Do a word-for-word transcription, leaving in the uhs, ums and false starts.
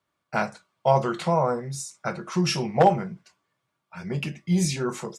At other times, at a crucial moment, I make it easier for